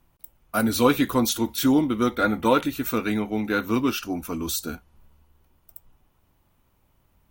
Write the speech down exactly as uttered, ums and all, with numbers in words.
Eine solche Konstruktion bewirkt eine deutliche Verringerung der Wirbelstromverluste.